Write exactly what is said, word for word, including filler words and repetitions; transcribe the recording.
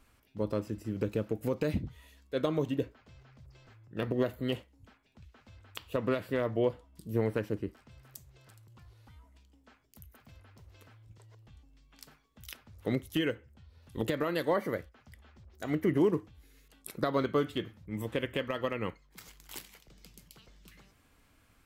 Botar adesivo daqui a pouco. Vou até, até dar uma mordida na bolachinha. Essa bolachinha é boa. Deixa eu mostrar isso aqui. Como que tira? Vou quebrar o negócio, velho. Tá muito duro. Tá bom, depois eu tiro. Não vou querer quebrar agora, não.